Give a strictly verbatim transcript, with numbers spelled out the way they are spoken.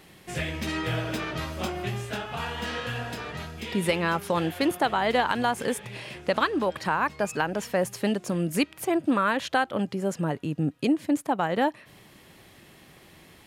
Die Sänger von Finsterwalde. Anlass ist der Brandenburg-Tag. Das Landesfest findet zum siebzehnten Mal statt und dieses Mal eben in Finsterwalde.